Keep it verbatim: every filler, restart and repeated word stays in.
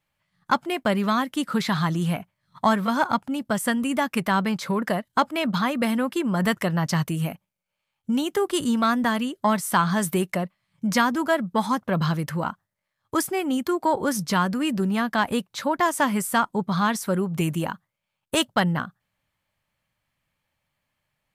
अपने परिवार की खुशहाली है और वह अपनी पसंदीदा किताबें छोड़कर अपने भाई बहनों की मदद करना चाहती है। नीतू की ईमानदारी और साहस देखकर जादूगर बहुत प्रभावित हुआ। उसने नीतू को उस जादुई दुनिया का एक छोटा सा हिस्सा उपहार स्वरूप दे दिया, एक पन्ना।